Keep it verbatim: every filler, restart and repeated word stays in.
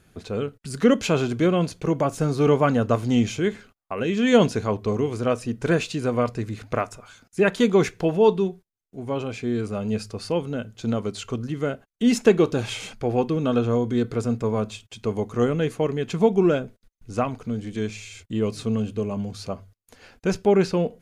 Z grubsza rzecz biorąc, próba cenzurowania dawniejszych, ale i żyjących autorów z racji treści zawartych w ich pracach. Z jakiegoś powodu uważa się je za niestosowne, czy nawet szkodliwe i z tego też powodu należałoby je prezentować czy to w okrojonej formie, czy w ogóle zamknąć gdzieś i odsunąć do lamusa. Te spory są